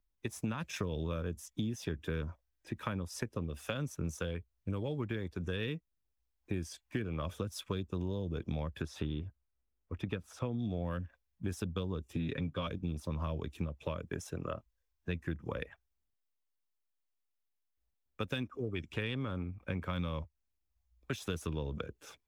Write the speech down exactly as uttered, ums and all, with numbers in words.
it's natural that it's easier to to kind of sit on the fence and say, you know, what we're doing today is good enough. Let's wait a little bit more to see, or to get some more visibility and guidance on how we can apply this in a, in a good way. But then COVID came and, and kind of pushed this a little bit.